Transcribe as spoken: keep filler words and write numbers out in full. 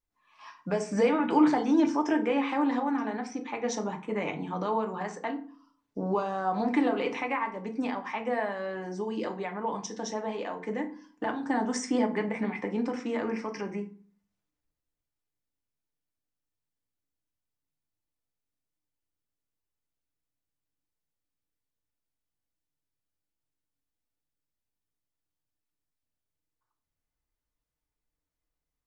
بس زي ما بتقول، خليني الفترة الجاية احاول اهون على نفسي بحاجة شبه كده، يعني هدور وهسأل. وممكن لو لقيت حاجة عجبتني او حاجة ذوقي او بيعملوا أنشطة شبهي او كده، لا ممكن ادوس فيها بجد. احنا محتاجين ترفيه قوي الفترة دي.